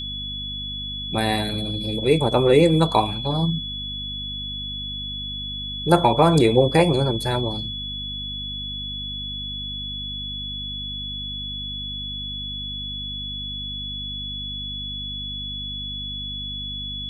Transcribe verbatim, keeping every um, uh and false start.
Mà lý khoa tâm lý nó còn có nó còn có nhiều môn khác nữa, làm sao mà.